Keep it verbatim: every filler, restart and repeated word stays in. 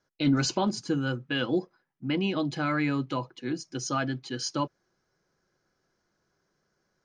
In response to the bill, many Ontario doctors decided to stop